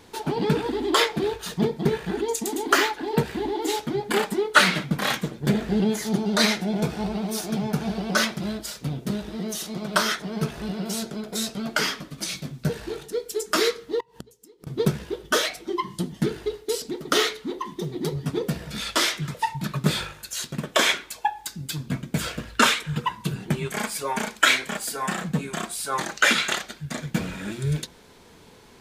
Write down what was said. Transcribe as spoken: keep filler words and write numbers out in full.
New song, new song, new song.